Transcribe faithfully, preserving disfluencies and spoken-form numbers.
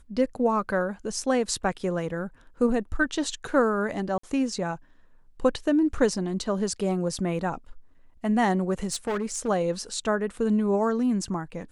Dick Walker, the slave speculator, who had purchased Kerr and Althesa, put them in prison until his gang was made up, and then, with his forty slaves, started for the New Orleans market.